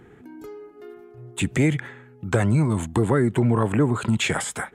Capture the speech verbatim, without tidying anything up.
Теперь Данилов бывает у Муравлевых нечасто.